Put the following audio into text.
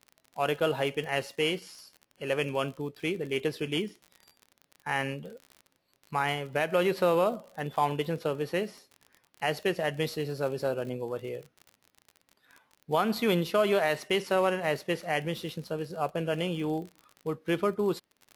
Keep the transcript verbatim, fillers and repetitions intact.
Oracle hyphen Essbase eleven one two three, the latest release, and my WebLogic server and foundation services, Essbase administration service are running over here. Once you ensure your Essbase server and Essbase administration service is up and running, you would prefer to